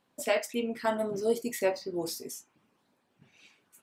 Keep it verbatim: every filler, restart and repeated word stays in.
selbst lieben kann, wenn man so richtig selbstbewusst ist.